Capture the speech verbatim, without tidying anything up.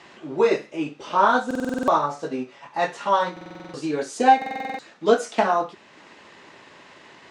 with a positive velocity at time zero seconds. Let's calculate